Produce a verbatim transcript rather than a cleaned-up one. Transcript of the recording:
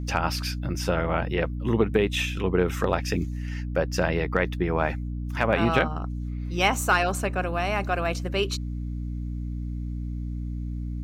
tasks. And so, uh, yeah, a little bit of beach, a little bit of relaxing, but uh, yeah, great to be away. How about oh, you, Jo? Yes, I also got away. I got away to the beach.